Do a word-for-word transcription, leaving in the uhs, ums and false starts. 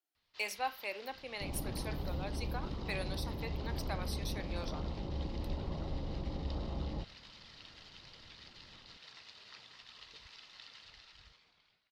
Es va fer una primera inspecció arqueològica, però no s'ha fet una excavació seriosa.